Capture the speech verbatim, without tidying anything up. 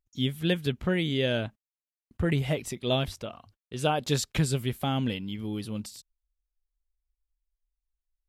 you've lived a pretty, uh, pretty hectic lifestyle. Is that just because of your family and you've always wanted to